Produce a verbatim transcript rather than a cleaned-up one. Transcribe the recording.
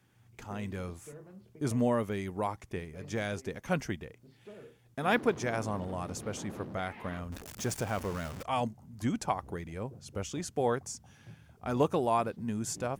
kind of is more of a rock day, a jazz day, a country day. And I put jazz on a lot, especially for background, just to have around. I'll do talk radio, especially sports. I look a lot at news stuff,